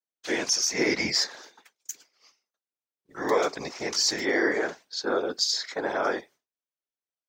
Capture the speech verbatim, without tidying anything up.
Vance's the eighties. Grew up in the Kansas City area, so that's kind of how I